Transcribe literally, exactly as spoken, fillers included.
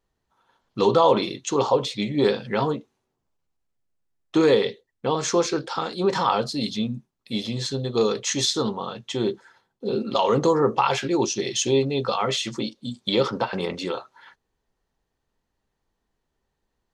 楼道里住了好几个月，然后对，然后说是他，因为他儿子已经已经是那个去世了嘛，就呃老人都是八十六岁，所以那个儿媳妇也也很大年纪了。